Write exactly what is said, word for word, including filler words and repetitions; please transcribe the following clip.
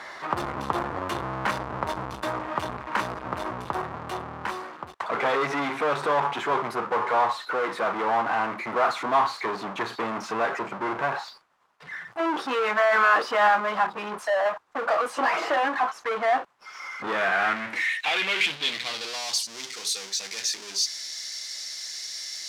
Okay, Izzy, first off, just welcome to the podcast. Great to have you on, and congrats from us because you've just been selected for Budapest. Thank you very much. Yeah, I'm really happy to have got the selection. Happy to be here. Yeah. Um, how have emotions been kind of the last week or so? Because I guess it was